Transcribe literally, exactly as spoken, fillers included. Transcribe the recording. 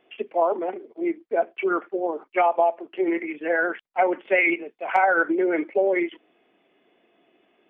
department. We've got three or four job opportunities there. I would say that the hire of new employees